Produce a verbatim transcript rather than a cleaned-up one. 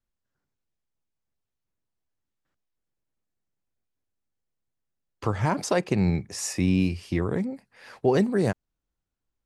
Perhaps I can see hearing. Well, in reality,